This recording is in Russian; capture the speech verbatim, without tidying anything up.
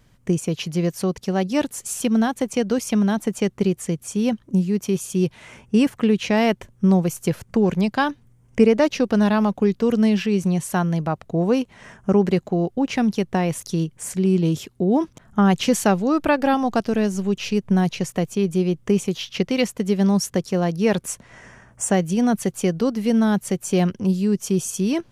тысяча девятьсот килогерц с семнадцати до семнадцати тридцати ю ти си и включает новости вторника, передачу «Панорама культурной жизни» с Анной Бабковой, рубрику «Учим китайский» с Лилей У, а часовую программу, которая звучит на частоте девять тысяч четыреста девяносто килогерц с одиннадцати до двенадцати ю ти си,